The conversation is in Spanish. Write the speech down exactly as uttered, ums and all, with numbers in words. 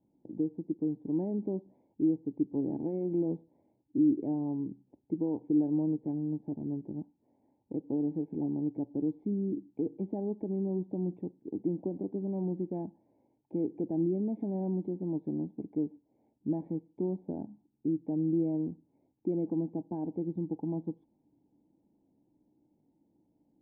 de este tipo de instrumentos y de este tipo de arreglos y um, tipo filarmónica, no necesariamente, ¿no? Eh, podría ser filarmónica, pero sí eh, es algo que a mí me gusta mucho, que encuentro que es una música que, que también me genera muchas emociones porque es majestuosa y también tiene como esta parte que es un poco más oscura.